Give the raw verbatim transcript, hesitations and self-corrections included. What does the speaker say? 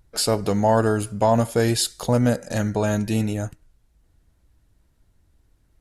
Relics of the martyrs Boniface, Clement and Blandinia.